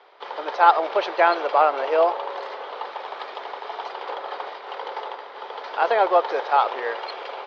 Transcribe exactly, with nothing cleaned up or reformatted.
from the top, and we'll push them down to the bottom of the hill. I think I'll go up to the top here.